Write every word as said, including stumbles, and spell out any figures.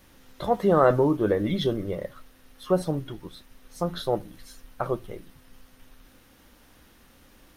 trente et un hameau de la Lijonnière, soixante-douze, cinq cent dix à Requeil